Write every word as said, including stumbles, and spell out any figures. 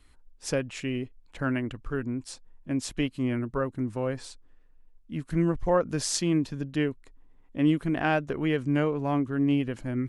said she, turning to Prudence, and speaking in a broken voice. "You can report this scene to the Duke, and you can add that we have no longer need of him.